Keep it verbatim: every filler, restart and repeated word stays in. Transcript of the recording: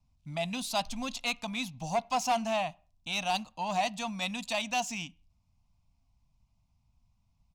ਮੈਨੂੰ ਸੱਚਮੁੱਚ ਇਹ ਕਮੀਜ਼ ਬਹੁਤ ਪਸੰਦ ਹੈ। ਇਹ ਰੰਗ ਉਹ ਹੈ ਜੋ ਮੈਨੂੰ ਚਾਹੀਦਾ ਸੀ।